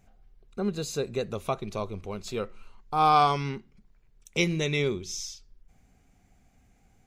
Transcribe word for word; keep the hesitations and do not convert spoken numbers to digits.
let me just uh, get the fucking talking points here. Um, in the news.